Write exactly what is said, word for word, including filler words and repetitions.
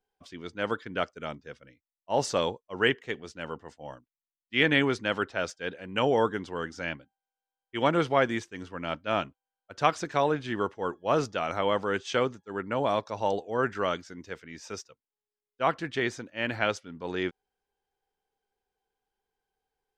was never conducted on Tiffany. Also, a rape kit was never performed. D N A was never tested, and no organs were examined. He wonders why these things were not done. A toxicology report was done, however, it showed that there were no alcohol or drugs in Tiffany's system. Doctor Jason N. Hausman believed